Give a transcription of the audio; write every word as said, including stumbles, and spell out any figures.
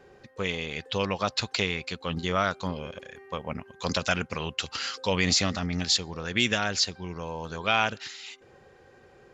pues todos los gastos que, que conlleva pues bueno, contratar el producto, como viene siendo también el seguro de vida, el seguro de hogar,